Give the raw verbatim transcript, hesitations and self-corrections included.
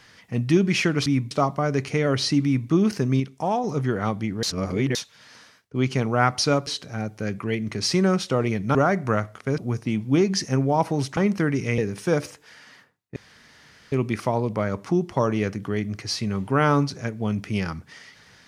And do be sure to be, stop by the K R C B booth and meet all of your Outbeat racers. The weekend wraps up at the Grayton Casino starting at nine drag breakfast with the Wigs and Waffles nine thirty a.m. the fifth. It'll be followed by a pool party at the Grayton Casino grounds at one p.m.